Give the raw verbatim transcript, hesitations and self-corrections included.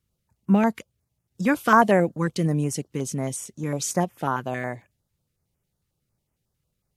Mark, your father worked in the music business. Your stepfather...